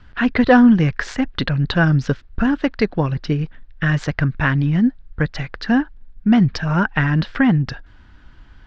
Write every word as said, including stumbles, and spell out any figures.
I could only accept it on terms of perfect equality as a companion, protector, mentor, and friend.